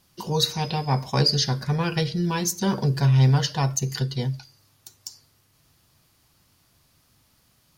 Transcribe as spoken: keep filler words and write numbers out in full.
Großvater war preußischer Kammerrechenmeister und Geheimer Staatssekretär.